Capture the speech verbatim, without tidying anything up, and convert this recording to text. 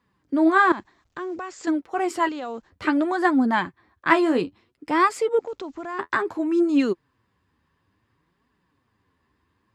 नङा, आं बासजों फरायसालियाव थांनो मोजां मोना। आयै, गासैबो गथ'फोरा आंखौ मिनियो।